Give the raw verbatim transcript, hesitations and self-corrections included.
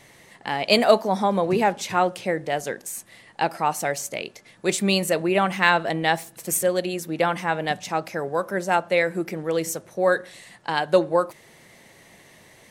Uh, in Oklahoma, we have child care deserts across our state, which means that we don't have enough facilities, we don't have enough child care workers out there who can really support uh, the work.